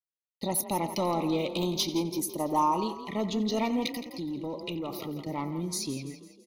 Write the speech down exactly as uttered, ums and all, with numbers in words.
Tra sparatorie e incidenti stradali raggiungeranno il cattivo e lo affronteranno insieme.